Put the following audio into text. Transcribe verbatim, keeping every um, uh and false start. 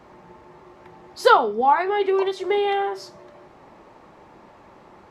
So, why am I doing this, you may ask?